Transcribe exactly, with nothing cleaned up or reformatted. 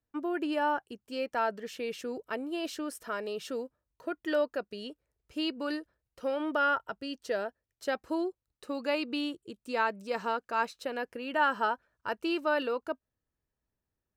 Cambodia इत्येतादृशेषु अन्येषु स्थानेषु खुट्लोक P, फिबुल थोम्बा अपि च चफू थुगैबी इत्याद्यः काश्चन क्रीडाः अतीव लोकप्रियाः सन्ति।